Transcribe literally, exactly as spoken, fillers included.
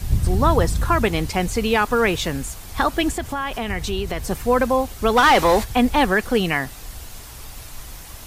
lowest carbon intensity operations, helping supply energy that's affordable, reliable, and ever cleaner.